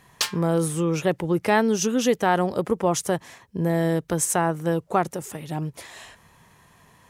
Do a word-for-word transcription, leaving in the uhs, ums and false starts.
Mas os republicanos rejeitaram a proposta na passada quarta-feira.